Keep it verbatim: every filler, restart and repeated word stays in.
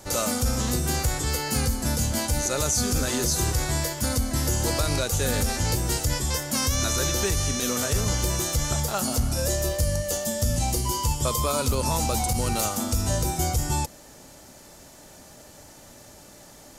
Zala sur na Yesu kobanga te nazali pe kimelo na yo. Papa Laurent Batumona.